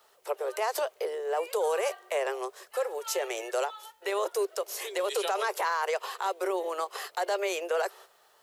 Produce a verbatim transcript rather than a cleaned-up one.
proprio al teatro, e l'autore erano Corbucci e Amendola. Devo tutto, Quindi, devo tutto diciamo... a Macario, a Bruno, ad Amendola.